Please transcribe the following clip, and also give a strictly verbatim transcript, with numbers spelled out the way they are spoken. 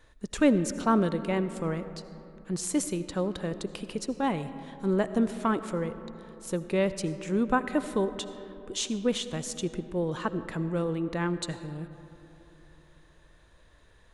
The twins clamoured again for it, and Sissy told her to kick it away and let them fight for it, so Gertie drew back her foot, but she wished their stupid ball hadn't come rolling down to her.